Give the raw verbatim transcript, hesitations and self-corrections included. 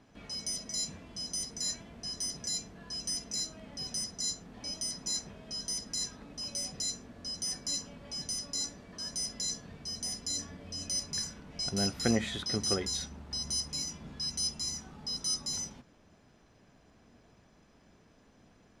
And then finish is complete.